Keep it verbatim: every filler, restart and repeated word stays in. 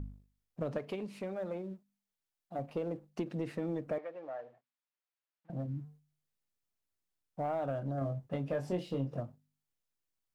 Pronto, aquele filme ali, aquele tipo de filme me pega demais, né? Hum, Cara, não, tem que assistir então.